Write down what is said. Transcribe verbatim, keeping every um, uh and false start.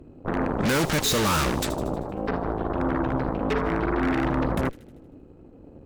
No pets allowed.